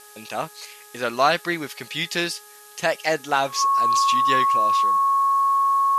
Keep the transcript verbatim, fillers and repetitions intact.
Centre is a library with computers, tech ed labs and studio classroom.